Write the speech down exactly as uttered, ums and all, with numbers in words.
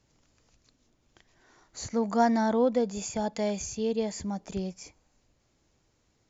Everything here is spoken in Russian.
слуга народа десятая серия смотреть